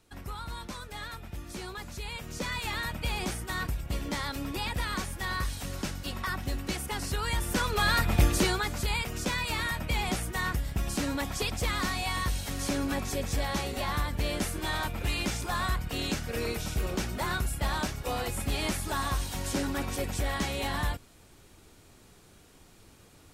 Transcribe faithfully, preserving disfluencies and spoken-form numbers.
Чая весна пришла и крышу нам с тобой снесла. Чума-чая.